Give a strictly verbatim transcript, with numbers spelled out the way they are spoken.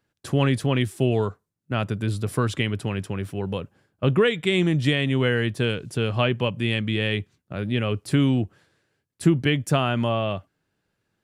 twenty twenty-four. Not that this is the first game of twenty twenty-four, but a great game in January to to hype up the N B A. Uh, you know, two two big time uh,